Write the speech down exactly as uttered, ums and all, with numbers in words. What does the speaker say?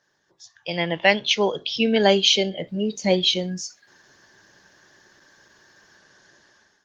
in an eventual accumulation of mutations